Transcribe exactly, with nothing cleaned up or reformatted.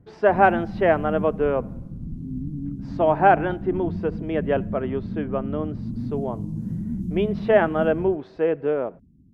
Mose, Herrens tjänare, var död, sa Herren till Moses medhjälpare Josua, Nuns son: min tjänare Mose är död.